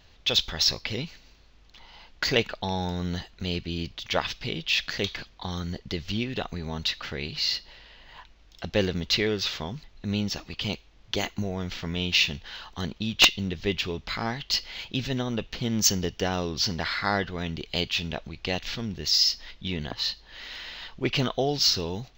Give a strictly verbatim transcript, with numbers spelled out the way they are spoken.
just press OK. Click on maybe the draft page, click on the view that we want to create a bill of materials from. It means that we can get more information on each individual part, even on the pins and the dowels and the hardware and the edging that we get from this unit. We can also